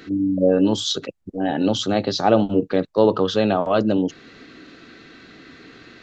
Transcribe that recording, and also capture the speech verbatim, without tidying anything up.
نص نص نهائي كاس عالم، وكانت قاب قوسين او ادنى من